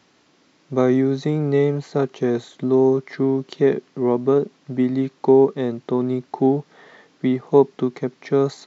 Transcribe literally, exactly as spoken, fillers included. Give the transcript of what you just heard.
by using names such as Loh Choo Kiat Robert Billy Koh and Tony Khoo we hope to capture